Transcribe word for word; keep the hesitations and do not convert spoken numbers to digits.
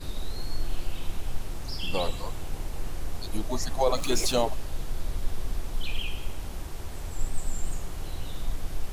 D'accord. Et du coup, c'est quoi la question?